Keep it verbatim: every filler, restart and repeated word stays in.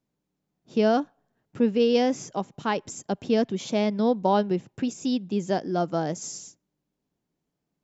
here purveyors of pipes appear to share no bond with prissy dessert lovers